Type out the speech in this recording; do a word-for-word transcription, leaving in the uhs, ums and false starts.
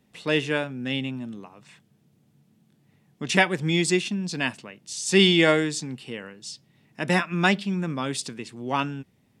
pleasure, meaning and love. We'll chat with musicians and athletes, C E Os and carers about making the most of this one